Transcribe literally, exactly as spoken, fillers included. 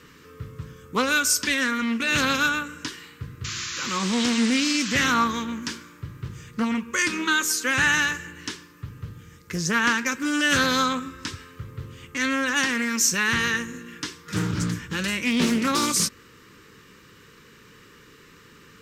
Well, spilling blood gonna hold me down, gonna break my stride, 'cause I got the love and light inside, and there ain't no